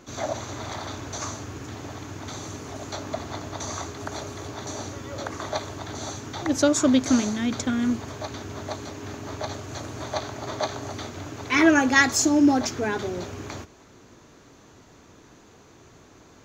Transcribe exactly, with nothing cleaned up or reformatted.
It's also becoming nighttime. Adam, I got so much gravel.